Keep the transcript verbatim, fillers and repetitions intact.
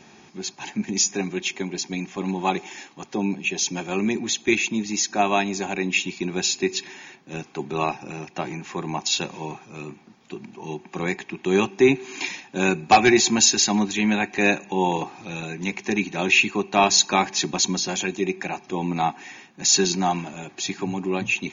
s panem ministrem Vlčkem, kde jsme informovali o tom, že jsme velmi úspěšní v získávání zahraničních investic. To byla ta informace o, o projektu Toyoty. Bavili jsme se samozřejmě také o některých dalších otázkách. Třeba jsme zařadili kratom na seznam psychomodulačních